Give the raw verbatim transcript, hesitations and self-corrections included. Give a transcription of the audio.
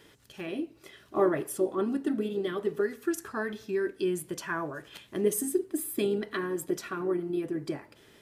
Okay, all right, so on with the reading now. The very first card here is the Tower, and this isn't the same as the Tower in any other deck.